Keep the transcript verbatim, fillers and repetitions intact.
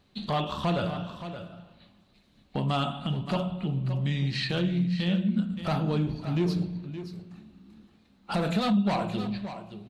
قال خلف وما أنفقتم من شيء فهو يخلفه. هذا كلام الله عز وجل.